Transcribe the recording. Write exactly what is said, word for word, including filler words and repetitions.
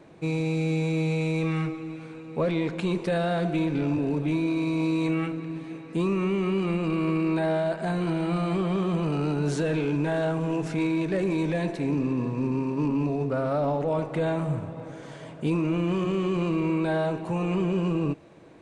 والكتاب المبين إنا أنزلناه في ليلة مباركة إنا كنا